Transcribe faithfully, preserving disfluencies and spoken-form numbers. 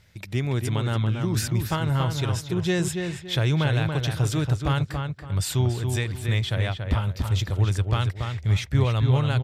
הקדימו את זמנם לוס מפאנהאוס של הסטוג'ז, שהיו מהלהקות שחזו את הפאנק, הם עשו את זה לפני שהיה פאנק, לפני שקראו לזה פאנק, הם השפיעו על המון להקות